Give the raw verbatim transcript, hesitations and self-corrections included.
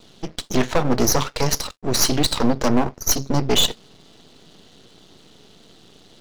Il forme des orchestres où s'illustre notamment Sidney Bechet.